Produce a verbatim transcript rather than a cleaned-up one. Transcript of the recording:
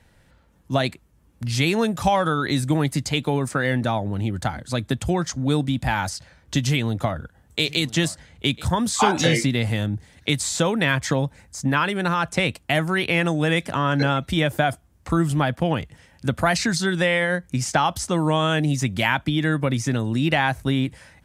like, Jalen Carter is going to take over for Aaron Donald when he retires. Like, the torch will be passed to Jalen Carter. It, it just, it comes so easy to him. It's so natural. It's not even a hot take. Every analytic on uh, P F F proves my point. The pressures are there. He stops the run. He's a gap eater, but he's an elite athlete.